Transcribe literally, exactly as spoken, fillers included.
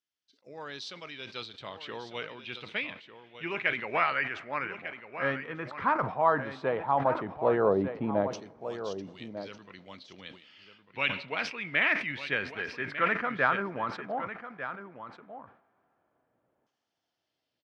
or as somebody that does a talk show, or what, or just a fan. You look at it and go, wow, they just wanted it. And, and it's kind of hard to say how much a player or a team actually wants to win, because everybody wants to win. But Wesley Matthews says this. It's going to come down to who wants it more. It's going to come down to who wants it more.